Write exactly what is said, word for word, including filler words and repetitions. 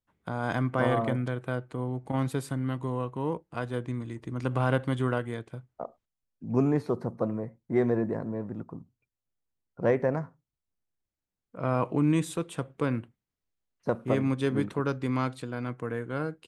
Empire के हाँ। अंदर था, तो वो कौन से सन में गोवा को आज़ादी मिली थी, मतलब भारत में जोड़ा गया था? उन्नीस सौ छप्पन में, ये मेरे ध्यान में है बिल्कुल। राइट है ना? उन्नीस सौ छप्पन। ये छप्पन मुझे भी बिल्कुल। थोड़ा दिमाग चलाना पड़ेगा